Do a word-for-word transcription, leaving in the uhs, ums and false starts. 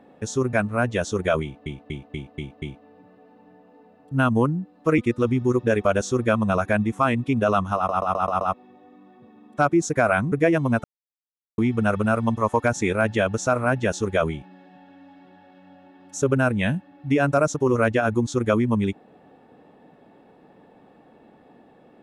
surgan Raja Surgawi. Namun, Perikit lebih buruk daripada surga mengalahkan Divine King dalam hal al-al-al-al-al. Tapi sekarang, surga yang mengetahui benar-benar memprovokasi Raja Besar Raja Surgawi. Sebenarnya, di antara sepuluh Raja Agung Surgawi memiliki